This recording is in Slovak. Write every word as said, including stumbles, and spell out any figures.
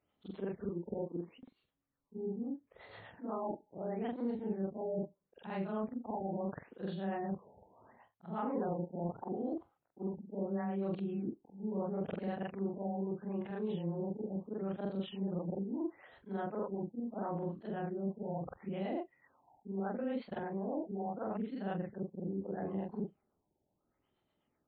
the Google Bluetooth. Mm-hmm. No, ja si myslím, že to je aj veľký pomoc, že hlavne na útorku na jogi možno to ja takými pomocníkami, že nie sú dostatočne dobrý na to učiť, alebo teda výročné akcie. Na druhej strane, na to, aby si zabezpečili podľa nejakú